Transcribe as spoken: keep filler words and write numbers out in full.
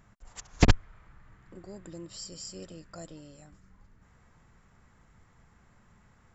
гоблин все серии корея